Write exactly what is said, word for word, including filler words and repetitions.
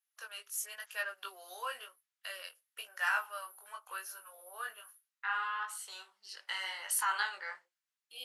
da medicina, que era do olho, é, pingava alguma coisa no olho. Ah, sim. É, sananga.